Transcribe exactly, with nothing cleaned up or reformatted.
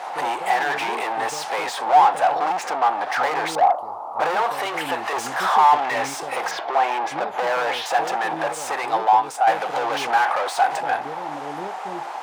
the energy in this space wants, at least among the traders. But I don't think that this calmness explains the bearish sentiment that's sitting alongside the bullish macro sentiment.